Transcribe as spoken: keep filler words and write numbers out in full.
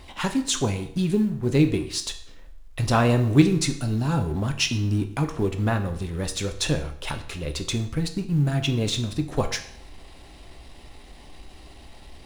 have its way even with a beast, and I am willing to allow much in the outward manner of the restaurateur calculated to impress the imagination of the quadroon.